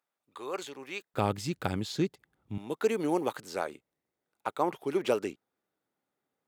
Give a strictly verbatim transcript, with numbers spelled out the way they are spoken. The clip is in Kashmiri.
غٲر ضروری کاغذی کامہِ سۭتۍ مہٕ کٔرِو میون وقت ضایع۔ اکاونٹ کھولیو جلدی!